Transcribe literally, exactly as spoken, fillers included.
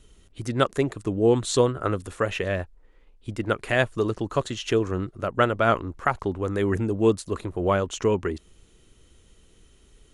He did not think of the warm sun and of the fresh air. He did not care for the little cottage children that ran about and prattled when they were in the woods looking for wild strawberries.